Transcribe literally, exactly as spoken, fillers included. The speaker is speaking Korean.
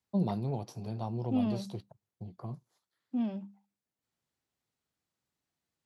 그건 맞는 것 같은데 나무로 만들 음. 수도 있고 하니까. 음.